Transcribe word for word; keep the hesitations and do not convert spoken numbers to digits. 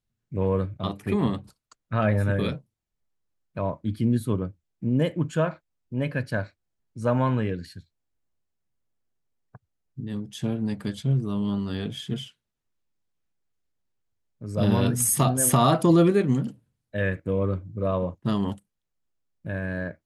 Doğru. Atkı Atkıydı. mı? Aynen öyle. Süper. Tamam. İkinci soru. Ne uçar ne kaçar. Zamanla yarışır. Ne uçar ne kaçar zamanla yarışır. Zamanla Ee, ilgili sa- ne var? saat olabilir mi? Evet doğru. Bravo. Tamam. Ee,